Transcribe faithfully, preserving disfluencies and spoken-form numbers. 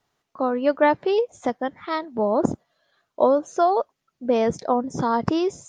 Choreography, second hand, was also based on Satie's